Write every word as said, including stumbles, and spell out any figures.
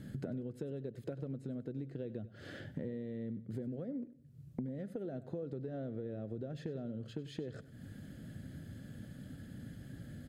אני רוצה רגע, תפתח את המצלמה, תדליק רגע. והם רואים מעבר להכל, אתה יודע, והעבודה שלנו, אני חושב ש...